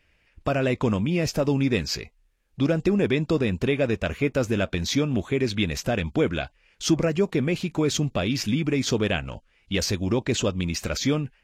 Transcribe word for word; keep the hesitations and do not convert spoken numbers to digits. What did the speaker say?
Para la economía estadounidense. Durante un evento de entrega de tarjetas de la pensión Mujeres Bienestar en Puebla, subrayó que México es un país libre y soberano, y aseguró que su administración